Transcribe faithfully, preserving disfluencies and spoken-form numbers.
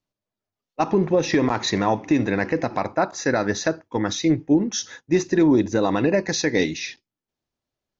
La puntuació màxima a obtindre en aquest apartat serà de set coma cinc punts distribuïts de la manera que segueix.